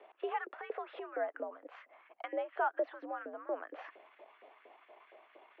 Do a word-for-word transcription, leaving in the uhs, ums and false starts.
He had a playful humor at moments, and they thought this was one of the moments.